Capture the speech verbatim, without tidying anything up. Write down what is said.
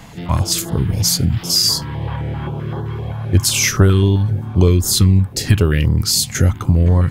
phosphorescence. Its shrill, loathsome tittering struck more